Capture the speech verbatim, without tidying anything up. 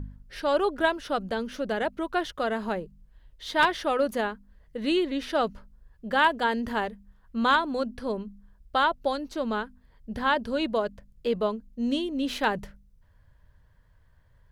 স্বরগ্রাম শব্দাংশ দ্বারা প্রকাশ করা হয়, সা ষড়জা, রি ঋষভ, গা গান্ধার, মা মধ্যম, পা পঞ্চমা, ধা ধৈবত এবং নি নিষাধ।